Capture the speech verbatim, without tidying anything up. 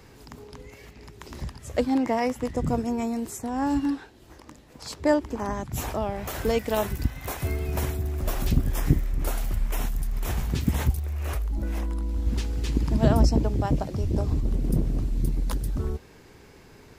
So, ayan guys, dito kami ngayon sa Spielplatz or playground. Wala masyadong bata dito.